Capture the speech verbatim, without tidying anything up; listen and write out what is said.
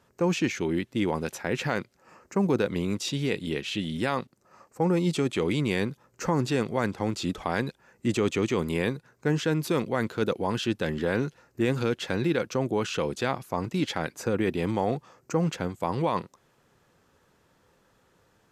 都是属于帝王的财产。中国的民营企业也是一样。冯仑一九九一年创建万通集团，一九九九年跟深圳万科的王石等人联合成立了中国首家房地产策略联盟中诚房网。